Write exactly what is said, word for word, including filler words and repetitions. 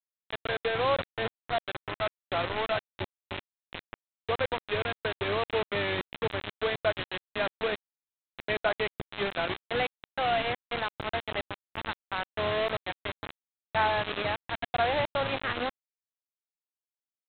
emprendedor es una persona luchadora. Yo me considero emprendedor porque me di cuenta que tenía sueños, metas que funcionan. El éxito es el amor que le ponemos a todo lo que hacemos cada día. A través de estos diez años